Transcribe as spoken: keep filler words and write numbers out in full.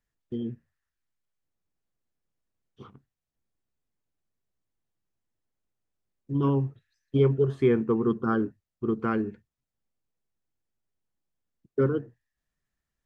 Sí. No, cien por ciento brutal, brutal.